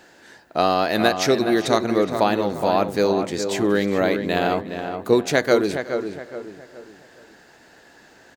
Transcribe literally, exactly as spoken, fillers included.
Uh, and that show uh, that we were talking about, Vinyl Vaudeville, which is touring right now, go check out his...